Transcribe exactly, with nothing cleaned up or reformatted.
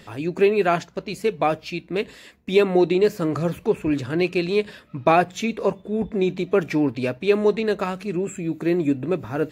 यूक्रेनी राष्ट्रपति से बातचीत में पीएम मोदी ने संघर्ष को सुलझाने के लिए बातचीत और कूटनीति पर जोर दिया। पीएम मोदी ने कहा कि रूस यूक्रेन युद्ध में भारत